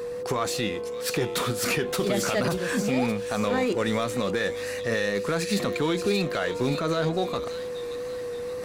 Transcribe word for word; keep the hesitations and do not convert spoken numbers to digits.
詳しい助っ人助っ人というかな、ねうん、あの、はい、おりますので、えー、倉敷市の教育委員会文化財保護課が